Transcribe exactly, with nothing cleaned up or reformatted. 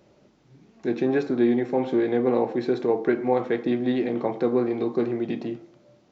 The changes to the uniforms will enable our officers to operate more effectively and comfortable in local humidity